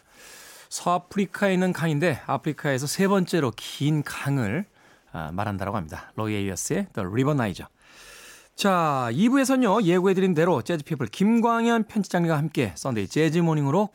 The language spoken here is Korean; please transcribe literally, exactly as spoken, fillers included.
서아프리카에 있는 강인데 아프리카에서 세 번째로 긴 강을 말한다라고 합니다. 로이 에이어스의 The River Niger. 자, 이 부에서는요, 예고해드린 대로 재즈피플 김광현 편집장님과 함께 썬데이 재즈모닝으로